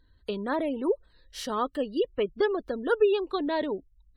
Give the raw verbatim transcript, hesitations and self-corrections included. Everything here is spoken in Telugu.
ఎన్ఆర్ఐలు షాకయ్యి పెద్ద మొత్తంలో బియ్యం కొన్నారు.